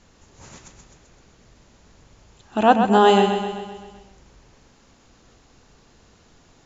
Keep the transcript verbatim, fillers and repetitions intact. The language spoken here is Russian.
родная